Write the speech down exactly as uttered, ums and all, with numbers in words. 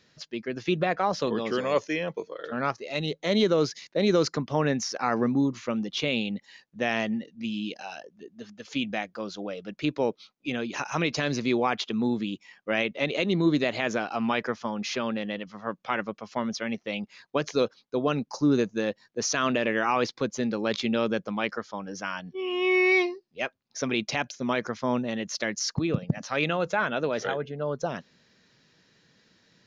speaker, the feedback also or goes turn away. off the amplifier. Turn off the any any of those. If any of those components are removed from the chain, then the uh, the, the feedback goes away. But people, you know, how many times have you watched a movie, right? Any any movie that has a, a microphone shown in it for part of a performance or anything? What's the the one clue that the the sound editor always puts in to let you know that the microphone is on? Yep. Somebody taps the microphone and it starts squealing. That's how you know it's on. Otherwise, right. How would you know it's on?